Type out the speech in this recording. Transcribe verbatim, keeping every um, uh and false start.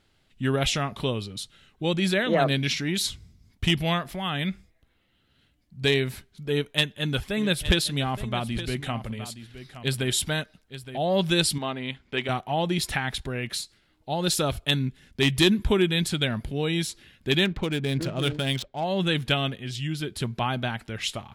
your restaurant closes. Well, these airline yep. industries, people aren't flying. They've they've and, and the thing that's pissing and, and me off about these big companies these big companies is they've spent is they, all this money. They got all these tax breaks, all this stuff, and they didn't put it into their employees. They didn't put it into mm-hmm. other things. All they've done is use it to buy back their stock.